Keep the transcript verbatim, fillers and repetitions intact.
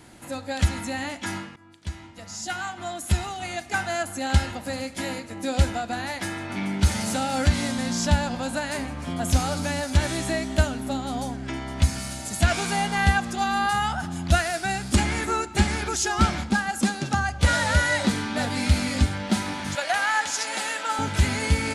Ton quotidien, y'a du charme au sourire commercial pour féquer que tout va bien. Sorry mes chers voisins, à soir je mets ma musique dans le fond. Si ça vous énerve trop, ben mettez-vous tes bouchons. Parce que je vais gagner la vie, je vais lâcher mon cri.